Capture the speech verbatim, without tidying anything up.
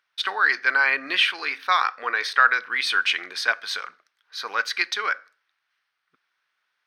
story than I initially thought when I started researching this episode. So let's get to it.